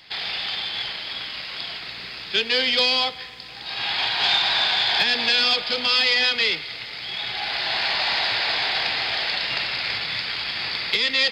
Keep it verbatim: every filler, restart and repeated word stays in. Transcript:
to New York, and now to Miami. In it,